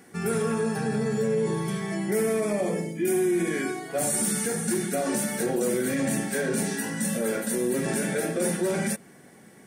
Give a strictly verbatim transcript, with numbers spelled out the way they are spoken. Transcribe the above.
Capitão, o labirintes, a tua